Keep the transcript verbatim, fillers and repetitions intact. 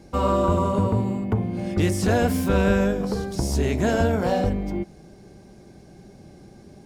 Oh, it's her first cigarette.